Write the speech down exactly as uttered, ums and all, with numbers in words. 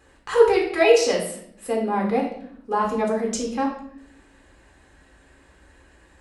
"Oh, good gracious!" said Margaret, laughing over her teacup.